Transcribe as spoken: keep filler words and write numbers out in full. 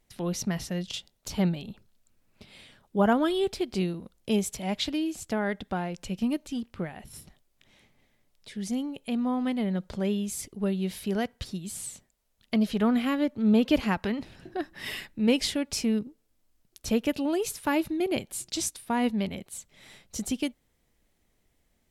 voice message to me. What I want you to do is to actually start by taking a deep breath, choosing a moment and a place where you feel at peace. And if you don't have it, make it happen. Make sure to take at least five minutes, just five minutes, to take a